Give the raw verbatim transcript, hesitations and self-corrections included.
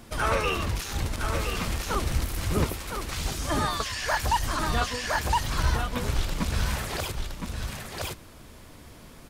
Double, double.